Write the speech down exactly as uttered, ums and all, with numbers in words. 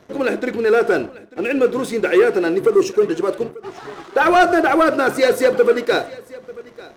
لا يحترق منيلاتن أنا علم دروسين دعياتنا نفلوا شكرا تجباتكم دعواتنا دعواتنا سياسية بتفليكا